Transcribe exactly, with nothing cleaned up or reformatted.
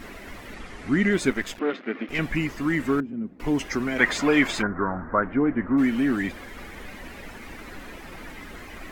Readers have expressed that the M P three version of Post-Traumatic Slave Syndrome by Joy DeGruy Leary